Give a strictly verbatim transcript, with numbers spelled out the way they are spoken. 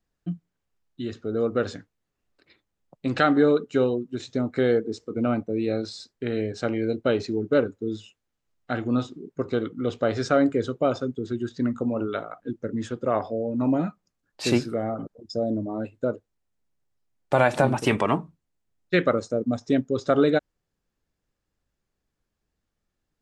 y después devolverse. En cambio, yo, yo sí tengo que, después de noventa días, eh, salir del país y volver. Entonces, algunos, porque los países saben que eso pasa, entonces ellos tienen como la- el permiso de trabajo nómada, que es Sí, la visa de nómada digital. para estar más Entonces, tiempo, ¿no? sí, para estar más tiempo, estar legal